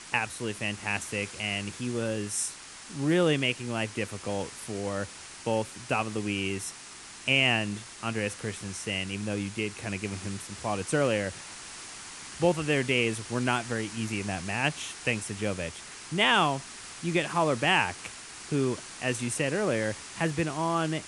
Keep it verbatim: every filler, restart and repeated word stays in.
absolutely fantastic, and he was really making life difficult for both David Luiz and Andreas Christensen, even though you did kind of give him some plaudits earlier. Both of their days were not very easy in that match, thanks to Jovic. Now, you get Haller back, who, as you said earlier, has been on